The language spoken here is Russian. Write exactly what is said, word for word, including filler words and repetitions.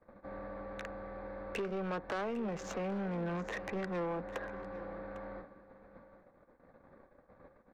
Перемотай на семь минут вперед.